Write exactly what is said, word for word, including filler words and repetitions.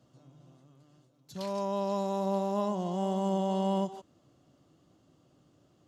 تا